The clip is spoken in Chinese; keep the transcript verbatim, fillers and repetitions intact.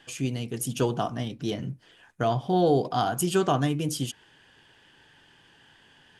去那个济州岛那边，然后啊、呃济州岛那一边其实